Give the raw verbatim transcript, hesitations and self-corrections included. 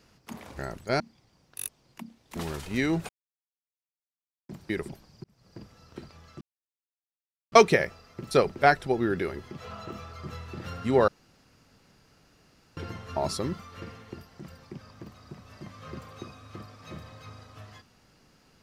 Grab that. More of you. Beautiful. Okay, so back to what we were doing. You are awesome.